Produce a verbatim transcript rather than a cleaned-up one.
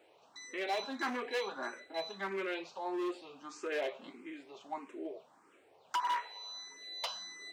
And I think I'm okay with that. I think I'm going to install this and just say I can't use this one tool.